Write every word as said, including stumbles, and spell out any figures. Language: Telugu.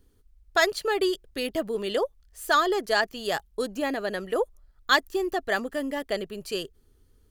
పంచ్మడీ పీఠభూమిలో సాల జాతీయ ఉద్యానవనంలో అత్యంత ప్రముఖంగా కనిపించే